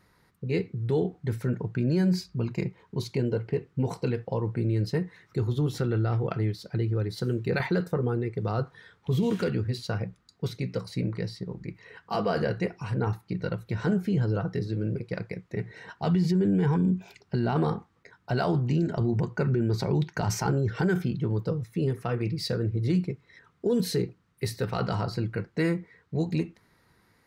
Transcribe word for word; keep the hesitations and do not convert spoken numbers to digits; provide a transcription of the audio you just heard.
ये दो different opinions, बल्कि उसके अंदर फिर मुख्तलिफ और ओपिनियंस हैं कि हुजूर सल्लल्लाहु अलैहि वसल्लम के रहलत फरमाने के बाद हुजूर का जो हिस्सा है उसकी तकसीम कैसे होगी। अब आ जाते हैं अहनाफ की तरफ कि हनफी हज़रात इस ज़मीन में क्या कहते हैं। अब इस ज़मीन में हम अल्लामा अलाउद्दीन अबू बकर बिन मसऊद कासानी हनफी जो मुतवफ़ी हैं पाँच सौ सत्तासी हिजरी के, उनसे इस्तिफ़ादा हासिल करते हैं। वो